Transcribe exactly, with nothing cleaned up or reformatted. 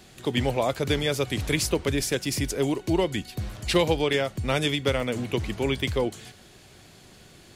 Ako by mohla akadémia za tých tristopäťdesiat tisíc eur urobiť? Čo hovoria na nevyberané útoky politikov?